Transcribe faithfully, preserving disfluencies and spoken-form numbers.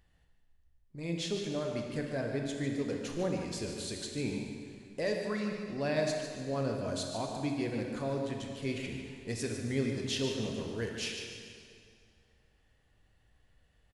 Man, children ought to be kept out of industry until they're twenty instead of sixteen. Every last one of us ought to be given a college education instead of merely the children of the rich.